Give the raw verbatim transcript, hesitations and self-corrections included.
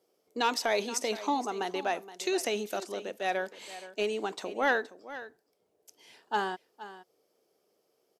No, I'm sorry. He stayed home on Monday. By Tuesday, he felt a little bit better, and he went to work. Uh,